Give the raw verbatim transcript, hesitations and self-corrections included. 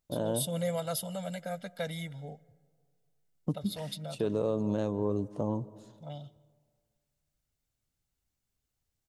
सो, सोने वाला सोना मैंने कहा था करीब हो, तब सोचना था। चलो अब मैं बोलता हूँ। हाँ।